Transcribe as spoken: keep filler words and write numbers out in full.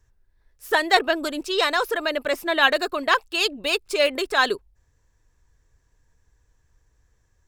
సందర్భం గురించి అనవసరమైన ప్రశ్నలు అడగకుండా కేక్ బేక్ చేయండి చాలు.